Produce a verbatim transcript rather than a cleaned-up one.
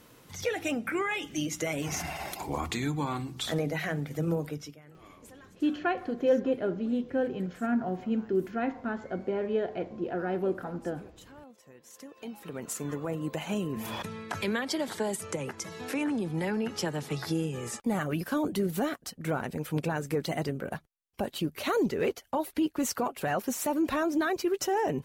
You're looking great these days. What do you want? I need a hand with the mortgage again. He tried to tailgate a vehicle in front of him to drive past a barrier at the arrival counter. Childhood still influencing the way you behave. Imagine a first date, feeling you've known each other for years. Now, you can't do that driving from Glasgow to Edinburgh. But you can do it off-peak with ScotRail for seven pounds ninety return.